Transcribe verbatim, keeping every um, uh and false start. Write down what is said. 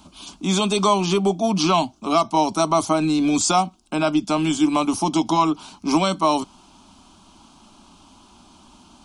Ils ont égorgé beaucoup de gens, rapporte Abafani Moussa, un habitant musulman de Fotokol, joint par